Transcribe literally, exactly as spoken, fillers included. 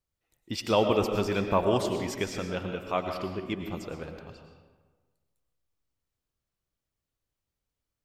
Ich glaube, dass Präsident Barroso dies gestern während der Fragestunde ebenfalls erwähnt hat.